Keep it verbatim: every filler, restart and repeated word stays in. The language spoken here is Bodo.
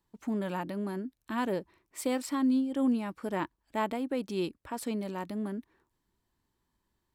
मावफुंनो लादोंमोन आरो शेर शाहनि रौनियाफोरा रादाय बाइदियै फासयनो लादोंमोन।